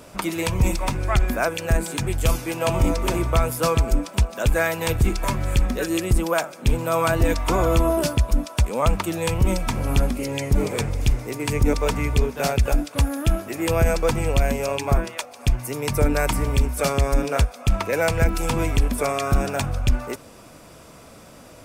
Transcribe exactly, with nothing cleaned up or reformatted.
Killing me, having nice, she be jumping on me, when he bounce on me. That's the energy, that's the reason why you know I let go. You want killing me, you want killing me. Baby, shake your body, go down, down. Baby, want your body, want your man. See me turn out, see me turn out. Girl, I'm liking where you turn out.